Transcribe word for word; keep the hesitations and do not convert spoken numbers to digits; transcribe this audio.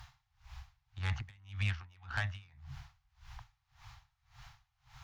Я тебя не вижу, не выходи.